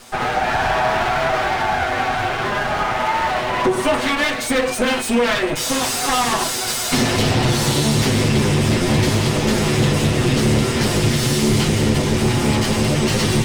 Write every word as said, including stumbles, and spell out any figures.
The fucking exit's that way. Fuck off.